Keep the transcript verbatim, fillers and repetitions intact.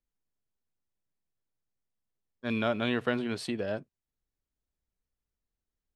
And none, none of your friends are gonna see that.